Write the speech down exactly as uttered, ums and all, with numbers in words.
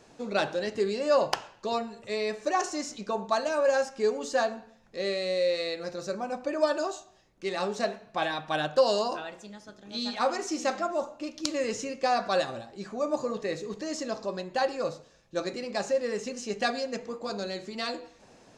Un rato en este video con eh, frases y con palabras que usan eh, nuestros hermanos peruanos, que las usan para, para todo. A ver si nosotros lo Y a ver si sacamos qué quiere decir cada palabra. Y juguemos con ustedes. Ustedes en los comentarios lo que tienen que hacer es decir si está bien después cuando en el final